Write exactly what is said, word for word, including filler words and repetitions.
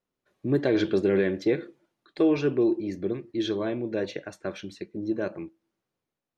Мы также поздравляем тех, кто уже был избран, и желаем удачи оставшимся кандидатам.